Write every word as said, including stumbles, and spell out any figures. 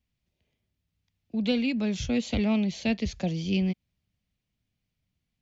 удали большой соленый сет из корзины